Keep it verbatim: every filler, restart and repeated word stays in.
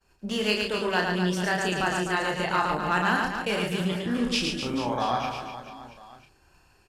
Directorul Administrației Bazinale de Apă Banat, Ervin Luci. În oraș,